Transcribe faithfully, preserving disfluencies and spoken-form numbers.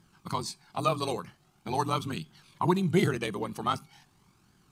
because I love the Lord. The Lord loves me. I wouldn't even be here today if it wasn't for my